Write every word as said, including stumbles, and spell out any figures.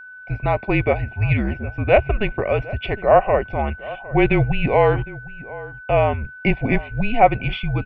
does not play about his leaders. And so that's something for us to check our hearts on, whether we are, um, if if we have an issue with